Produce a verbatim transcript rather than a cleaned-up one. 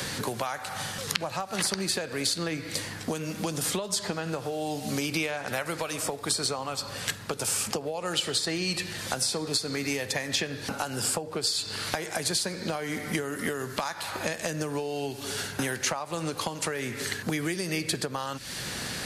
go back. What happened, somebody said recently, when when the floods come in, the whole media and everybody focuses on it, but the, the waters recede, and so does the media attention and the focus. I, I just think now you're you're back in the role, and you're travelling the country. We really need to demand